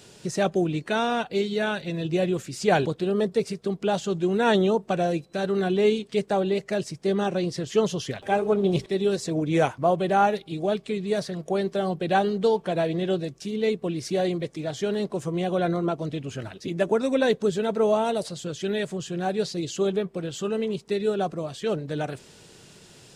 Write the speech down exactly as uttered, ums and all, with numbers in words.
que sea publicada ella en el diario oficial. Posteriormente existe un plazo de un año para dictar una ley que establezca el sistema de reinserción social. Cargo el Ministerio de Seguridad. Va a operar igual que hoy día se encuentran operando Carabineros de Chile y Policía de Investigación en conformidad con la norma constitucional. Sí, de acuerdo con la disposición aprobada, las asociaciones de funcionarios se disuelven por el solo ministerio de la aprobación de la reforma.